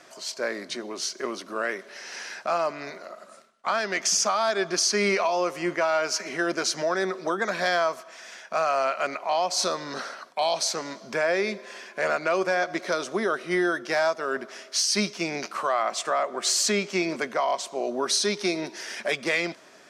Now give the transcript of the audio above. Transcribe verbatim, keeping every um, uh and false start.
the stage. It was, it was great. Um, I'm excited to see all of you guys here this morning. We're going to have uh, an awesome awesome day, and I know that because we are here gathered seeking Christ, right? We're seeking the gospel. We're seeking a game